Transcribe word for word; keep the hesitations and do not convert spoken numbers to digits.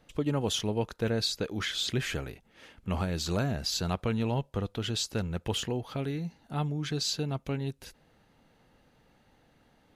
Hospodinovo slovo, které jste už slyšeli. Mnohé zlé se naplnilo, protože jste neposlouchali, a může se naplnit